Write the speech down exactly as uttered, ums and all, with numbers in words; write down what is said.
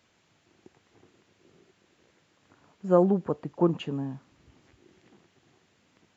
залупа ты конченная